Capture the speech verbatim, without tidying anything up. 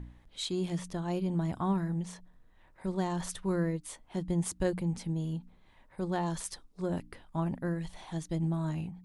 She has died in my arms. Her last words have been spoken to me. Her last look on earth has been mine.